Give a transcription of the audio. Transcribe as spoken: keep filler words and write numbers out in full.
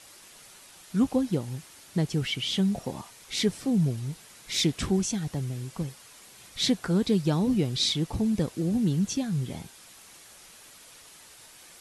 如果有，那就是生活，是父母，是初夏的玫瑰，是隔着遥远时空的无名匠人。